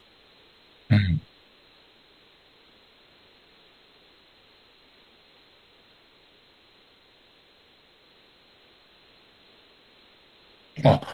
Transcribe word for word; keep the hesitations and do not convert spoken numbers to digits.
うん。あ、